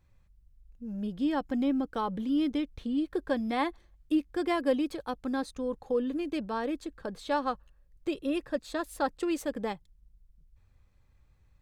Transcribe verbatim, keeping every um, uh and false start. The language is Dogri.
मिगी अपने मकाबलियें दे ठीक कन्नै इक गै ग'ली च अपना स्टोर खोह्लने दे बारे च खदशा हा ते एह् खदशा सच्च होई सकदा ऐ।